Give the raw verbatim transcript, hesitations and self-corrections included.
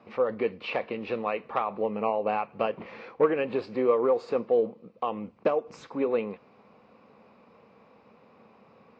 for a good check engine light problem and all that, but we're going to just do a real simple um, belt squealing